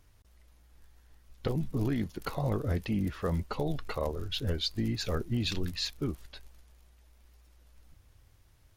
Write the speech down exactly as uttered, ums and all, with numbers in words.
Don't believe the caller I D from cold callers, as these are easily spoofed.